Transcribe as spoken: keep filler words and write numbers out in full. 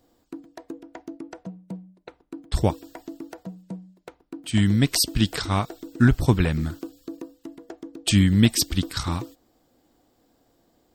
trois. Tu m'expliqueras le problème. Tu m'expliqueras